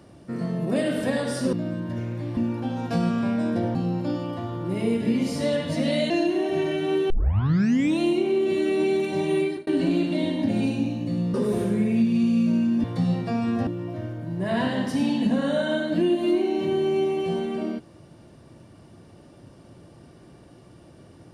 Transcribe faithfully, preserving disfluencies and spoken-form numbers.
When it felt so maybe September leaving me so free. Nineteen hundred